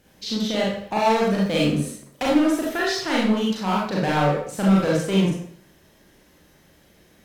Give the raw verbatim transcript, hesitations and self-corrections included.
relationship, all of the things. And it was the first time we talked about some of those things